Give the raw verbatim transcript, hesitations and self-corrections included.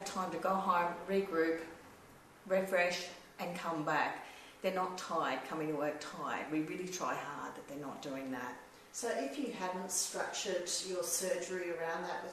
Time to go home, regroup, refresh and come back. They're not tired, coming to work tired. We really try hard that they're not doing that. So if you hadn't structured your surgery around that with